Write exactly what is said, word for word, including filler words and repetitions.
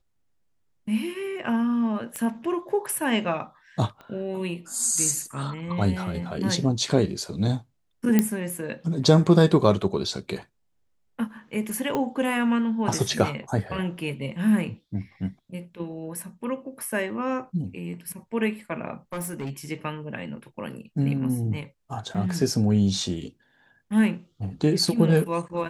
ええ、ああ、札幌国際があ、多いですすかはいはいね。はい。一はい。番近いですよね。そうです、そうです。あれ、ジャンプ台とかあるとこでしたっけ？あ、えっと、それ大倉山の方あ、でそっちか。すね。はいはい。関係で。はい。うんうん。えっと、札幌国際は、うんえっと、札幌駅からバスでいちじかんぐらいのところにうありますん。ね。あ、じゃあアクセうん。スもいいし。はい。で、そこで、雪もふわふわ